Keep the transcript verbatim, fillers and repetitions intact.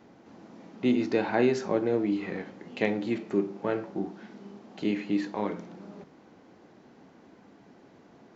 this is the highest honour we have can give to one who gave his all